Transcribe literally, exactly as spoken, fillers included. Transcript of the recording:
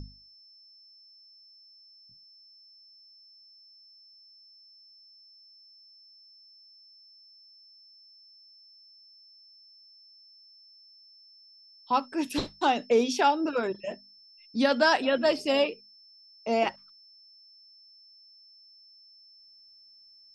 Hakikaten Eyşan da öyle. Ya da ya da şey, e,